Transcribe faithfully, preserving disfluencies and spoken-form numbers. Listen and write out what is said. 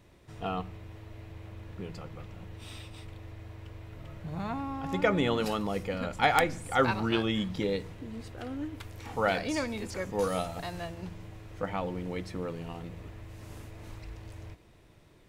Oh. We don't talk about that. Uh, I think I'm the only one, like, uh, I, I, I really that. get prepped yeah, you know when you just for, uh, and then... for Halloween way too early on.